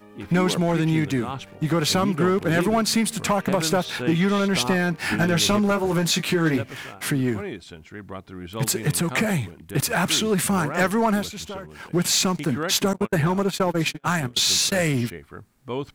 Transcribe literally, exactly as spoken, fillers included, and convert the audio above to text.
knows more than you do. You go to some group and everyone seems to talk about stuff that you don't understand, and there's some level of insecurity for you. It's, it's okay. It's absolutely fine. Everyone has to start with something. Start with the helmet of salvation. I am saved.